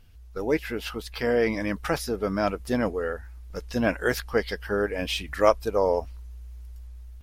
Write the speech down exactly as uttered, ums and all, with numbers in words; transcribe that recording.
The waitress was carrying an impressive amount of dinnerware, but then an earthquake occurred and she dropped it all.